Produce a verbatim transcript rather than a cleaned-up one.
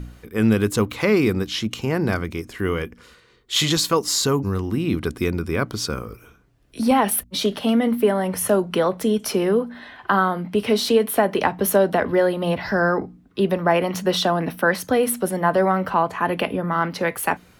and that it's okay and that she can navigate through it. She just felt so relieved at the end of the episode. Yes, she came in feeling so guilty too, um, because she had said the episode that really made her even write into the show in the first place was another one called How to Get Your Mom to Accept